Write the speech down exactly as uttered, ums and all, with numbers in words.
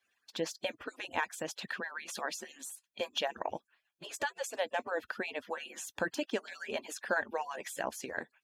just improving access to career resources in general. He's done this in a number of creative ways, particularly in his current role at Excelsior.